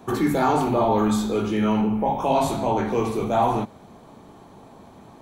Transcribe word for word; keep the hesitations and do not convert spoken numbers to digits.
For two thousand dollars a genome, the cost is probably close to a thousand.